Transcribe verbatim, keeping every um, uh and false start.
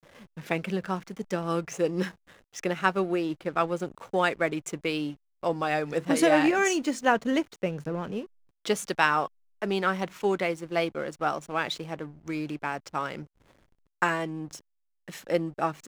My friend can look after the dogs, and I'm just going to have a week if I wasn't quite ready to be on my own with her so yet. You're only just allowed to lift things though, aren't you? Just about. I mean, I had four days of labour as well, so I actually had a really bad time. And and after